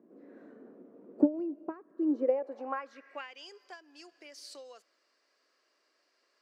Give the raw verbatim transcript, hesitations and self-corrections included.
com o impacto indireto de mais de quarenta mil pessoas